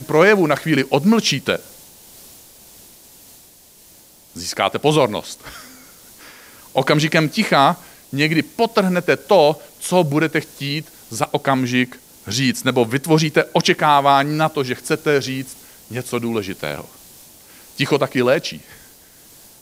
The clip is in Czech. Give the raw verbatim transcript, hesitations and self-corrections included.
projevu na chvíli odmlčíte, získáte pozornost. Okamžikem ticha někdy podtrhnete to, co budete chtít za okamžik říct, nebo vytvoříte očekávání na to, že chcete říct něco důležitého. Ticho taky léčí.